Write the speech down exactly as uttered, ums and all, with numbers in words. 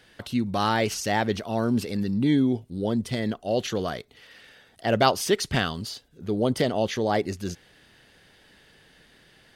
To you by Savage Arms and the new one ten Ultralight. At about six pounds, the one ten Ultralight is designed